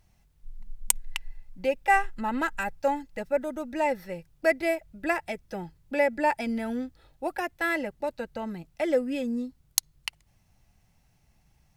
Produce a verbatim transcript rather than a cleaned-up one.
Ɖeka mama atɔ̃ teƒe ɖoɖo blaeve kpeɖe blaetɔ̃ kple blaene ŋu. Wo katã le kpɔtɔtɔ me. Ele wuienyi.